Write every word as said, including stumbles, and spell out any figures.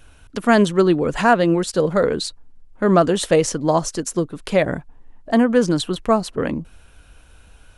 The friends really worth having were still hers. Her mother's face had lost its look of care, and her business was prospering.